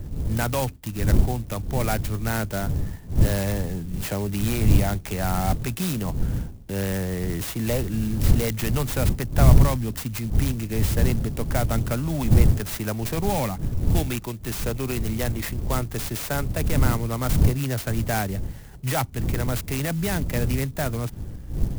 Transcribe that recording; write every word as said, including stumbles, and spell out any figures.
Nadotti che racconta un po' la giornata eh, diciamo di ieri anche a Pechino. Eh, si, le- si legge non se l'aspettava proprio Xi Jinping che sarebbe toccato anche a lui mettersi la museruola, come i contestatori negli anni cinquanta e sessanta chiamavano la mascherina sanitaria, già perché la mascherina bianca era diventata una